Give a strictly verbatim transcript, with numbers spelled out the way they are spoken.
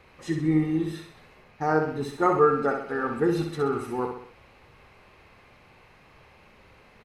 Portuguese had discovered that their visitors were